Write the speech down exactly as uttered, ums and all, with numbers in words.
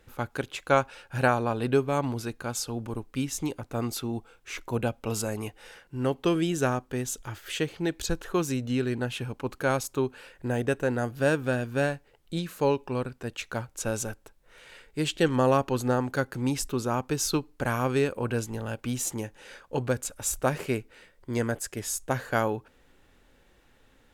Fakrčka hrála lidová muzika souboru písní a tanců Škoda Plzeň. Notový zápis a všechny předchozí díly našeho podcastu najdete na w w w tečka i folklor tečka c z. Ještě malá poznámka k místu zápisu právě odeznělé písně. Obec Stachy, německy Stachau,